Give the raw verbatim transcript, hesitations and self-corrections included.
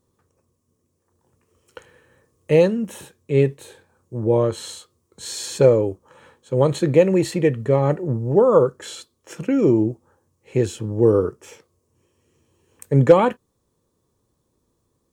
And it was so. So once again, we see that God works through his word. And God